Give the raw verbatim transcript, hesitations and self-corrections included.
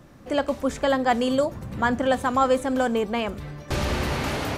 రైతులకు పుష్కలంగా నీళ్లు, మంత్రుల సమావేశంలో నిర్ణయం.